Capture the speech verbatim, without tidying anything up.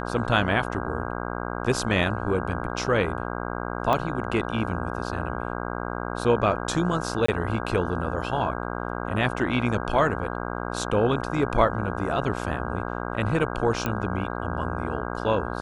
Sometime afterward, this man, who had been betrayed, thought he would get even with his enemy. So about two months later, he killed another hog, and after eating a part of it, stole into the apartment of the other family and hid a portion of the meat among the old clothes.